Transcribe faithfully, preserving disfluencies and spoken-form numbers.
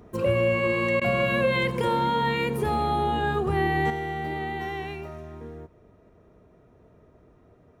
Spirit guides our way.